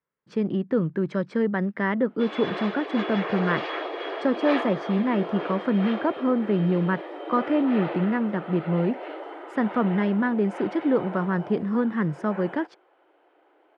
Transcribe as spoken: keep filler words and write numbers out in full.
Trên ý tưởng từ trò chơi bắn cá được ưa chuộng trong các trung tâm thương mại, trò chơi giải trí này thì có phần nâng cấp hơn về nhiều mặt, có thêm nhiều tính năng đặc biệt mới. Sản phẩm này mang đến sự chất lượng và hoàn thiện hơn hẳn so với các